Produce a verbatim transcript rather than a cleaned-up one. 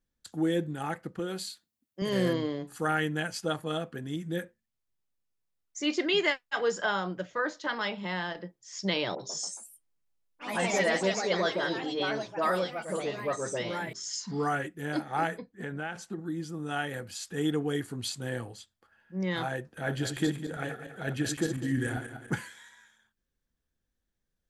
squid and octopus mm. and frying that stuff up and eating it. See, to me, that, that was um, the first time I had snails. I, I said, I just feel like I'm eating garlic-coated rubber bands. Right, yeah. I and that's the reason that I have stayed away from snails. Yeah. I, I just couldn't I, I just couldn't do that.